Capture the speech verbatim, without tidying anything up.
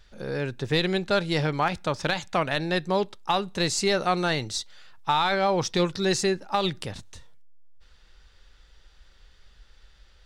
eru til fyrirmyndar. Ég hef mætt á þrettán N eitt mót, aldrei séð annað eins. Aga og stjórnleysið algert.